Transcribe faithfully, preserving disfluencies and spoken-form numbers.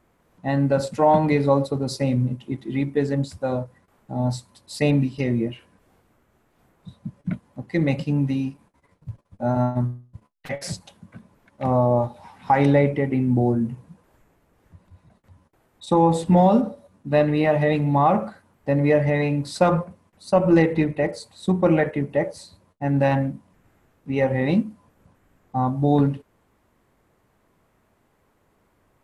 And the strong is also the same. It, it represents the uh, same behavior. Okay, making the um, text uh, highlighted in bold. So small, then we are having mark, then we are having sub sublative text, superlative text, and then we are having uh, bold